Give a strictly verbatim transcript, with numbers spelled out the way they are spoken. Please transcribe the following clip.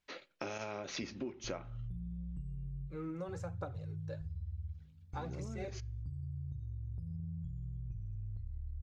Uh, si sbuccia. Non esattamente. Anche non se... Es-